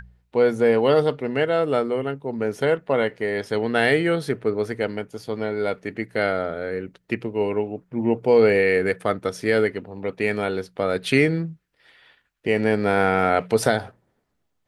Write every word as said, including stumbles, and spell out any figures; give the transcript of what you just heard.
Pues de buenas a primeras las logran convencer para que se una a ellos y pues básicamente son el- la típica, el típico gru- grupo de, de fantasía de que por ejemplo tienen al espadachín, tienen a, pues a,